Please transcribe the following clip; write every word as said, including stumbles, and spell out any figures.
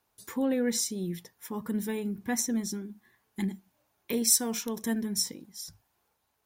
Poorly received for conveying pessimism and asocial tendencies.